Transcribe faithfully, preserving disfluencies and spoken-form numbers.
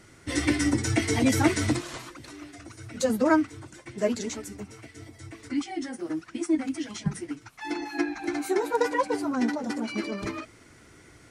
Алиса, Джаз Доран, дарите женщинам цветы. Включаю Джаз Доран. Песня «Дарите женщинам цветы». Все равно надо страшно самое, надо страшно самое.